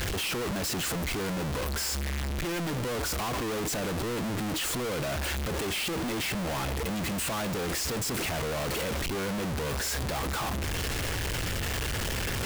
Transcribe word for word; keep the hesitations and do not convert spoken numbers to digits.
A short message from Pyramid Books. Pyramid Books operates out of Brighton Beach, Florida, but they ship nationwide, and you can find their extensive catalog at pyramid books dot com.